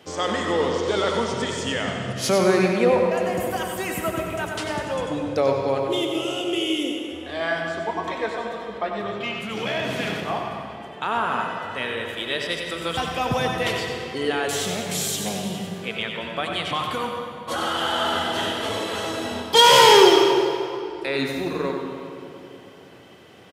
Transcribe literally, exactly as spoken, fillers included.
Amigos de la justicia. Sobrevivió junto con mi mami. Eh, supongo que ellos son tus compañeros influencers, ¿no? Ah, ¿te refieres a estos dos alcahuetes? La Sex Slave. Que me acompañes, Marco. El furro.